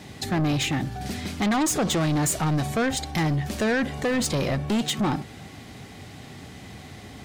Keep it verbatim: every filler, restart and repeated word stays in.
Transformation. And also join us on the first and third Thursday of each month